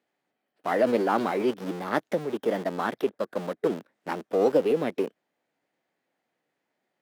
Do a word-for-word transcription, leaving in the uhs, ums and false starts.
பழமெல்லாம் அழுகி நாத்தம் அடிக்கிற அந்த மார்க்கெட் பக்கம் மட்டும் நான் போகவே மாட்டேன்.